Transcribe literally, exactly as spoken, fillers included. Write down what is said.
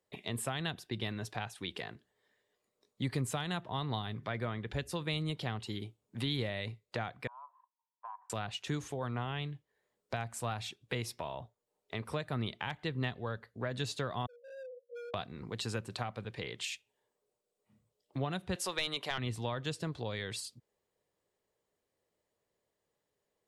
and signups begin this past weekend. You can sign up online by going to Pittsylvania County V A dot gov slash two forty-nine backslash baseball and click on the Active Network Register On button, which is at the top of the page. One of Pittsylvania County's largest employers,